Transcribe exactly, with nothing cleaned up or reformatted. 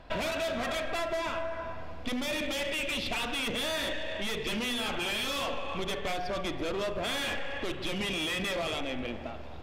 घर घर भटकता था कि मेरी बेटी की शादी है, ये जमीन आप ले लो, मुझे पैसों की जरूरत है, तो जमीन लेने वाला नहीं मिलता था।